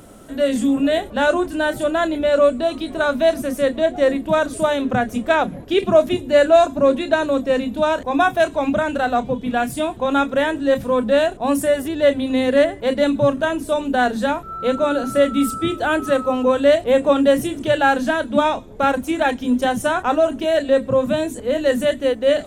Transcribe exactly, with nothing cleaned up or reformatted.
de journée, la route nationale numéro deux qui traverse ces deux territoires soit impraticable. Qui profite de l'or produit dans nos territoires? Comment faire comprendre à la population qu'on appréhende les fraudeurs, on saisit les minéraux et d'importantes sommes d'argent et qu'on se dispute entre les Congolais et qu'on décide que l'argent doit partir à Kinshasa alors que les provinces et les E T D